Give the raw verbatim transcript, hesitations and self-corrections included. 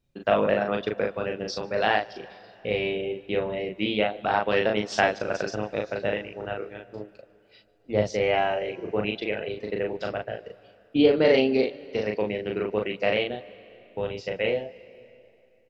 El sábado de la noche puedes poner Nelson Velázquez, eh, Diomedes Díaz, vas a poner también salsa, la salsa no puede faltar en ninguna reunión nunca, ya sea del grupo Nicho, que me dijiste que te gustan bastante. Y el merengue, te recomiendo el grupo Rica Arena, Bonnie Cepeda,